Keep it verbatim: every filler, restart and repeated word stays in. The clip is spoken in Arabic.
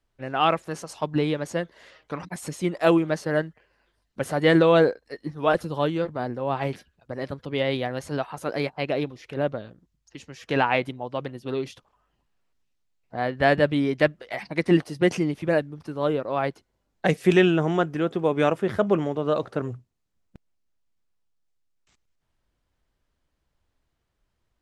لان انا اعرف ناس اصحاب ليا مثلا كانوا حساسين قوي مثلا، بس بعدين اللي هو الوقت اتغير بقى، اللي هو عادي بني ادم طبيعي يعني، مثلا لو حصل اي حاجه اي مشكله بقى مفيش مشكله عادي، الموضوع بالنسبه له قشطه. ده ده بي ده ب- الحاجات اللي بتثبت لي ان في بني ادمين بتتغير اه عادي. اي فيل ان هم دلوقتي بقوا بيعرفوا يخبوا الموضوع ده اكتر من